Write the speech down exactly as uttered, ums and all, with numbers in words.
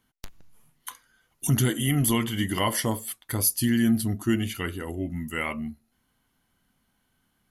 Unter ihm sollte die Grafschaft Kastilien zum Königreich erhoben werden.